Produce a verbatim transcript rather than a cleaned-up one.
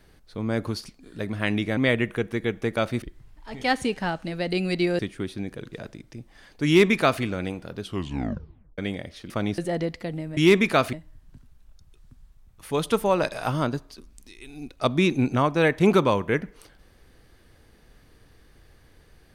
सो so, मैं घुस like मैं हैंडी कैम में एडिट करते करते काफ़ी क्या सीखा आपने वेडिंग वीडियो सिचुएशन निकल के आती थी, तो ये भी काफ़ी लर्निंग था. This was learning actually funny edit करने में, ये भी काफ़ी. फर्स्ट ऑफ ऑल हाँ अभी now that I think about it,